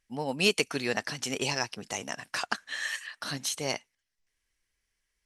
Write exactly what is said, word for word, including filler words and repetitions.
もう見えてくるような感じで、絵はがきみたいななんか感じで。